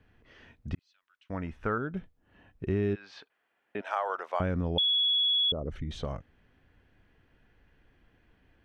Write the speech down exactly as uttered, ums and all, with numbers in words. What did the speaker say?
December twenty-third is in Howard of I Am the Law. Got a few songs.